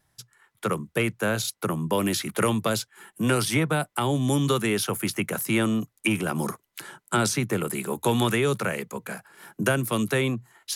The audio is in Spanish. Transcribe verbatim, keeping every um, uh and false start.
trompetas, trombones y trompas, nos lleva a un mundo de sofisticación y glamour. Así te lo digo, como de otra época. Dan Fontaine